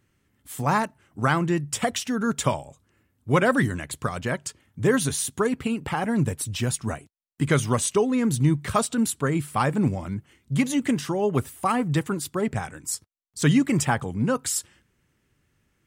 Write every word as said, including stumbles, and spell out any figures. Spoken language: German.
Flat, rounded, textured, or tall. Whatever your next project, there's a spray paint pattern that's just right. Because Rust-Oleum's new Custom Spray five in one gives you control with five different spray patterns. So you can tackle nooks,